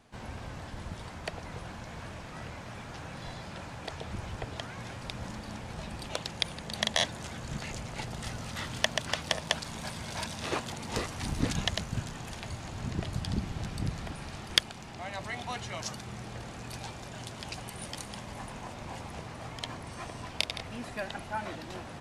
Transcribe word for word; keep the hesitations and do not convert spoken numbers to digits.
I'm telling you,